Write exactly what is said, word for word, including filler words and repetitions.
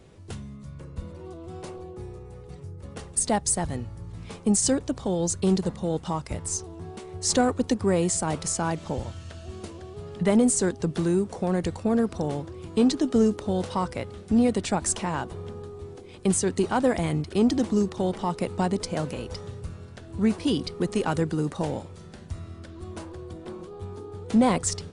Step seven. Insert the poles into the pole pockets. Start with the gray side-to-side pole. Then insert the blue corner-to-corner pole into the blue pole pocket near the truck's cab. Insert the other end into the blue pole pocket by the tailgate. Repeat with the other blue pole. Next,